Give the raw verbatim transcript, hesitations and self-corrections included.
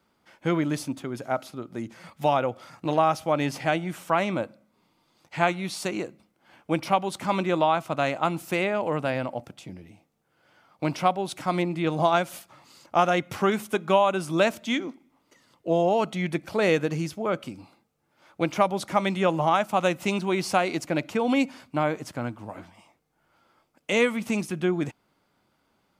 Who we listen to is absolutely vital. And the last one is how you frame it, how you see it. When troubles come into your life, are they unfair or are they an opportunity? When troubles come into your life, are they proof that God has left you, or do you declare that He's working? When troubles come into your life, are they things where you say, it's going to kill me? No, it's going to grow me. Everything's to do with